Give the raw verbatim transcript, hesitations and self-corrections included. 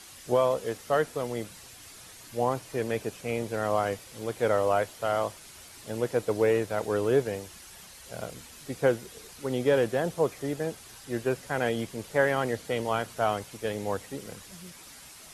Well, it starts when we want to make a change in our life and look at our lifestyle and look at the way that we're living. Um, because when you get a dental treatment, you're just kind of, you can carry on your same lifestyle and keep getting more treatment. Mm-hmm.